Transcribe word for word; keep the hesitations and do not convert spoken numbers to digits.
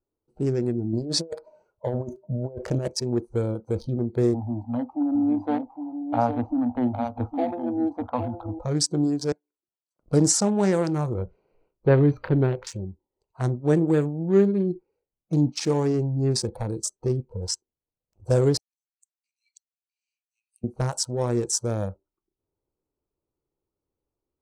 feeling in the music, or we, we're connecting with the, the human being who's making the music, uh, the human being who's performing the music, or who composed the music. But in some way or another, there is connection. And when we're really enjoying music at its deepest, there is. That's why it's there.